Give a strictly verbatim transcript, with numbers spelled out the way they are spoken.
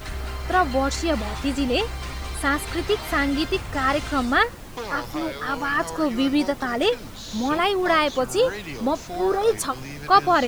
सत्र वर्षीय भतिजीले सांस्कृतिक सांगीतिक कार्यक्रममा आफ्नो आवाजको विविधताले मलाई उडाएपछि म पुरै छक्क परे।